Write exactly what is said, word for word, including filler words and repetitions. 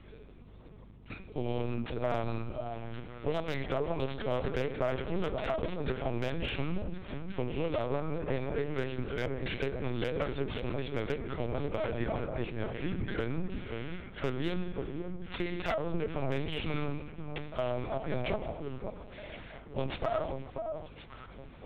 Und ähm, unabhängig davon, dass es gerade weltweit Hunderttausende von Menschen, von Urlaubern in irgendwelchen Städten und Ländern sitzen und nicht mehr wegkommen, weil die halt nicht mehr fliegen können, verlieren Zehntausende von Menschen ähm, ihren Job. Und zwar